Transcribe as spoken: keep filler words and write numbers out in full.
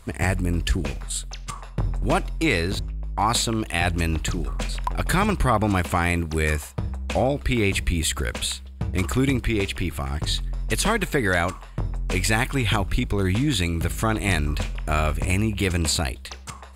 Admin tools. What is Awesome Admin Tools? A common problem I find with all P H P scripts, including P H P Fox, it's hard to figure out exactly how people are using the front end of any given site.